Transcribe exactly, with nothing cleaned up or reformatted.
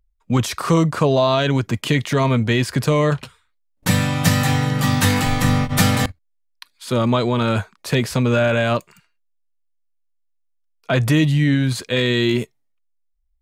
which could collide with the kick drum and bass guitar. So I might want to take some of that out. I did use a